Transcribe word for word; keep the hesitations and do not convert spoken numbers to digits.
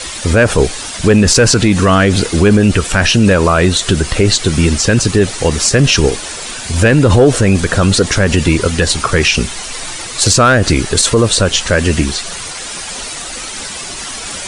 Therefore, when necessity drives women to fashion their lives to the taste of the insensitive or the sensual, then the whole thing becomes a tragedy of desecration. Society is full of such tragedies.